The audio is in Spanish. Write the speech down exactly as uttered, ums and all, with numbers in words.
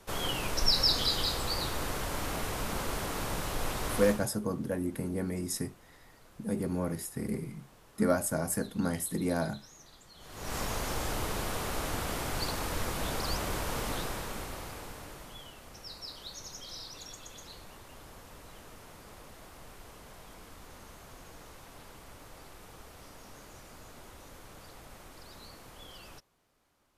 Fuera caso contrario, que ella me dice, oye amor, este, te vas a hacer tu maestría.